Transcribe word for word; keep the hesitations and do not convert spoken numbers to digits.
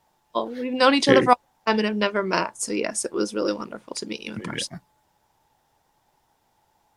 Well, we've known each other for a long time and have never met, so yes, it was really wonderful to meet you in person.